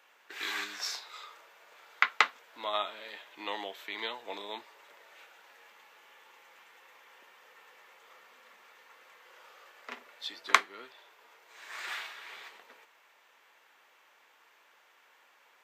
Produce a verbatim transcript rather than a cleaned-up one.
is my normal female, one of them. She's doing good.